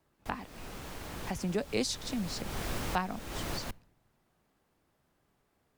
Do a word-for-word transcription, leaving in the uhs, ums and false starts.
بله. پس اینجا عشق چی میشه؟ فراموش میشه.